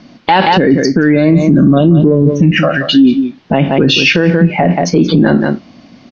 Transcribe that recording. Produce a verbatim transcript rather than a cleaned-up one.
After experiencing a mind-blowing technology, Mike was sure he had taken an